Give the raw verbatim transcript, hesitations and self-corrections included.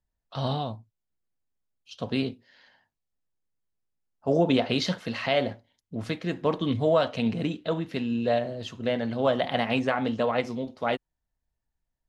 آه، مش طبيعي. هو بيعيّشك في الحالة، وفكرة برضه إن هو كان جريء أوي في الشُغلانة، اللي هو لأ أنا عايز أعمل ده وعايز أنُط وعايز